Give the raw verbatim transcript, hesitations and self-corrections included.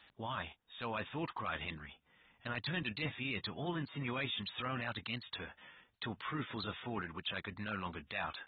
"Why, so I thought," cried Henry, and I turned a deaf ear to all insinuations thrown out against her, till proof was afforded which I could no longer doubt.